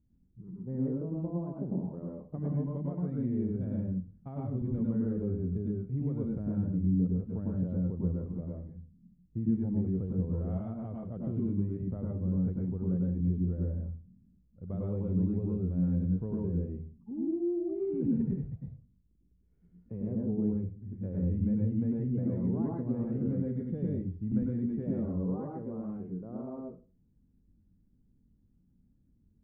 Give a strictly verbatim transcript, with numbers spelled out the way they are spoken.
Man, what's going on? Come on, bro. I mean, my, my thing is, and obviously we know Mariota is, is he wasn't signed to be the, the franchise quarterback for Falcons. He's just going to be a placeholder. I, I, I truly believe he's probably going to take a quarterback in this year's draft. And by the way, Malik Willis, man, in his pro day. Hey, that boy, hey, he made he made he made a rocket launcher. He made the case. He made the case. Rocket launcher, dog.